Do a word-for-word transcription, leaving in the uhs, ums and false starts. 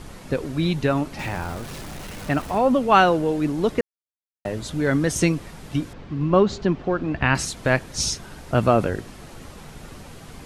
that we don't have. And all the while, while we look at our lives, we are missing the most important aspects of others.